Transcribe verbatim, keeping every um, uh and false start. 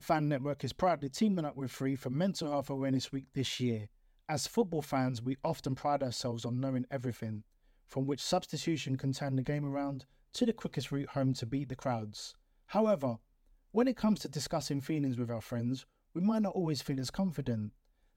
Fan Network is proudly teaming up with Free for Mental Health Awareness Week this year. As football fans, we often pride ourselves on knowing everything, from which substitution can turn the game around to the quickest route home to beat the crowds. However, when it comes to discussing feelings with our friends, we might not always feel as confident.